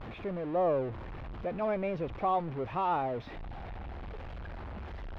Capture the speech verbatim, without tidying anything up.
extremely low. That normally means there's problems with hives.